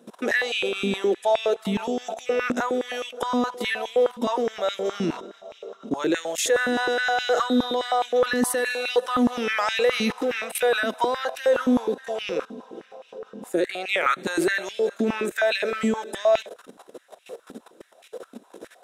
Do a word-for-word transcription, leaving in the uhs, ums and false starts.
أن يقاتلوكم أو يقاتلوا قومهم ولو شاء الله لسلطهم عليكم فلقاتلوكم فإن اعتزلوكم فلم يقاتلوكم